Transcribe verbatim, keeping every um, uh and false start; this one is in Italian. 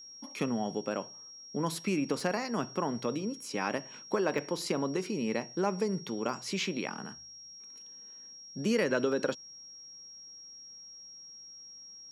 occhio nuovo però, uno spirito sereno e pronto ad iniziare quella che possiamo definire l'avventura siciliana. Dire da dove trascendere